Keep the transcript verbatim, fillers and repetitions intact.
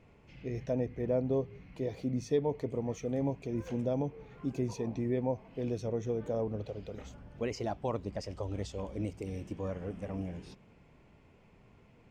eh, están esperando que agilicemos, que promocionemos, que difundamos y que incentivemos el desarrollo de cada uno de los territorios. ¿Cuál es el aporte que hace el Congreso en este tipo de, de reuniones?